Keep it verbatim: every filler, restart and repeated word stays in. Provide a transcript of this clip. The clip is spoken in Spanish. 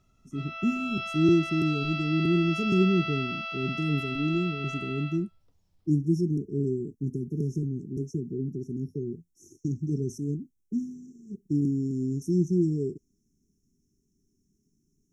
Sí, sí, sí, a mí también. Bueno, nosotros vivimos con, con toda mi familia, básicamente. Incluso eh, mis traductores hacían Lexia por un personaje de, de los cien. Y sí, sí,